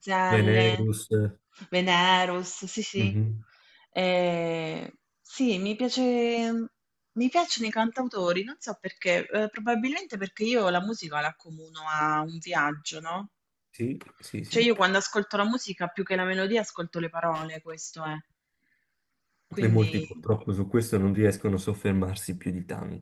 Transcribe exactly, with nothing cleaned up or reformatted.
Zelle, Venerus. Venerus, sì, sì. Mhm. Eh, sì, mi piace, mi piacciono i cantautori, non so perché, eh, probabilmente perché io la musica la accomuno a un viaggio, no? Sì, sì, Cioè sì. io quando ascolto la musica più che la melodia ascolto le parole, questo è. E molti Quindi purtroppo su questo non riescono a soffermarsi più di tanto.